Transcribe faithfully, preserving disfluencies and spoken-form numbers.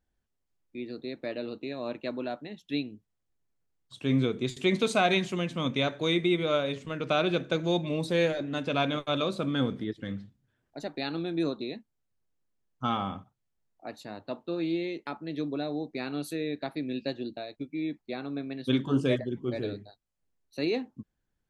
Keys होती है, pedal होती है, और क्या बोला आपने? स्ट्रिंग। स्ट्रिंग्स होती है। स्ट्रिंग्स तो सारे इंस्ट्रूमेंट्स में होती है, आप कोई भी इंस्ट्रूमेंट उतारो जब तक वो मुंह से ना चलाने वाला हो, सब में होती है स्ट्रिंग्स। अच्छा, पियानो में भी होती है? हाँ। अच्छा, तब तो ये आपने जो बोला वो पियानो से काफी मिलता जुलता है, क्योंकि पियानो में मैंने सुना बिल्कुल सही, पेडल बिल्कुल पेडल सही। होता है। सही है।